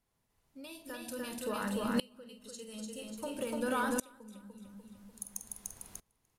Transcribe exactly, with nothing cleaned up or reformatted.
Nei cantoni attuali, nei quelli precedenti, comprendono altri comuni.